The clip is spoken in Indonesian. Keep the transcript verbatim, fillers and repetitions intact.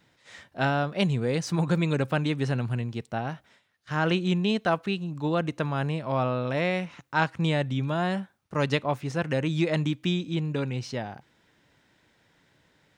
Um, anyway, semoga minggu depan dia bisa nemenin kita. Kali ini tapi gue ditemani oleh Agnia Dima, Project Officer dari U N D P Indonesia.